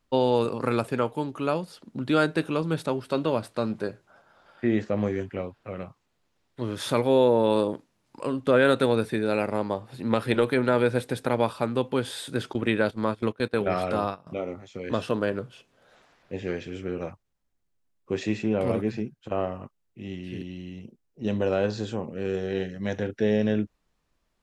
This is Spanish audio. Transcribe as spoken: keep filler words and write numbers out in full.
o relacionado con Cloud. Últimamente Cloud me está gustando bastante. Sí, está muy bien, Cloud, la verdad. Pues algo... Todavía no tengo decidida la rama. Imagino que una vez estés trabajando, pues descubrirás más lo que te Claro, gusta, claro, eso más es. o menos. Eso es, eso es verdad. Pues sí, sí, la verdad que Porque sí. O sea, sí. y, y en verdad es eso, eh, meterte en el